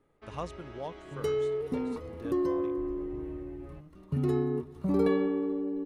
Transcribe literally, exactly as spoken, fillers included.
The husband walked first next to the dead body.